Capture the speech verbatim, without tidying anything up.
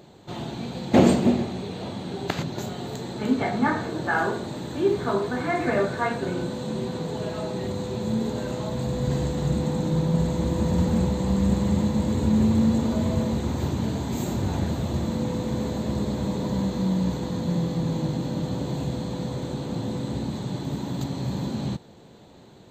請緊握扶手 ，Please hold the handrail tightly.